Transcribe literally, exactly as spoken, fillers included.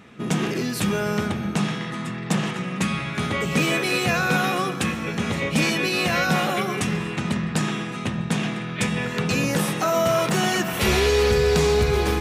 is run. Hear me out, hear me out. It's all the things